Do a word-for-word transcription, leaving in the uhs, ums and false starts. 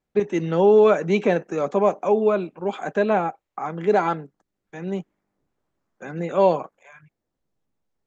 فكرة ان هو دي كانت يعتبر اول روح قتلها عن غير عمد. فاهمني؟ فاهمني اه.